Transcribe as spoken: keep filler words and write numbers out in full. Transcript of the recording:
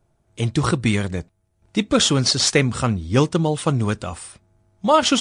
En toe gebeur dit. Die persoon se stem gaan heeltemal van noot af. Maar soos